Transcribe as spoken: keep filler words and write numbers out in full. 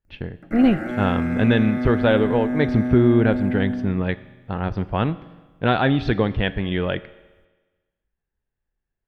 Sure. Um, and then sort of excited, like, well, make some food, have some drinks, and like I don't know, have some fun. And I, I'm used to going camping. And you like